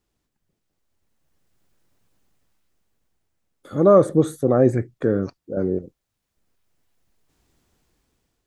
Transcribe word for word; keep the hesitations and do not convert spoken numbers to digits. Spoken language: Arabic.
خلاص بص، انا عايزك آه، يعني